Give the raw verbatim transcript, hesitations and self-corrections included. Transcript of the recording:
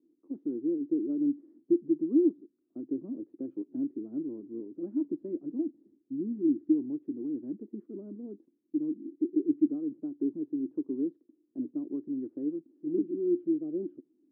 Of course there is. Yeah. The, I mean, the, the, the rules, are, there's not like special anti-landlord rules. And I have to say, I don't usually feel much in the way of empathy for landlords. You know, if you got into that business and you took a risk and it's not working in your favour. You knew the rules when you got into it.